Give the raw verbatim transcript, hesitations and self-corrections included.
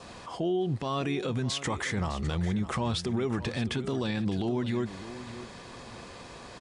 whole body of instruction on them when you cross the river to enter the land the Lord your